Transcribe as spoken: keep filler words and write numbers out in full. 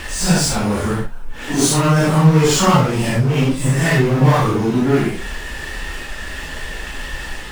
Success, however, is one that only astronomy can meet in any remarkable degree.